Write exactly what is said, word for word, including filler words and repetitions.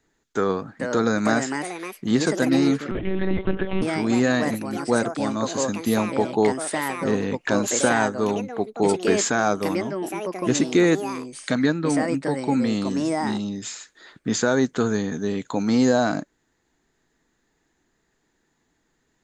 todo, y todo lo demás. Y eso también influía en mi cuerpo, ¿no? Se sentía un poco eh, cansado, un poco pesado, ¿no? Y así que cambiando un poco mi- mis, mis hábitos de, de comida,